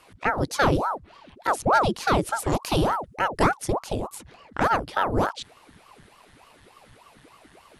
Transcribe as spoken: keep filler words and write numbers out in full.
I will tell you, as many kids as I can. I've got two kids. I don't care which.